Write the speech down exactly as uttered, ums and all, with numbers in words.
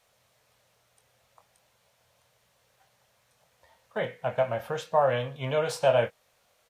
Great, I've got my first bar in. You notice that I've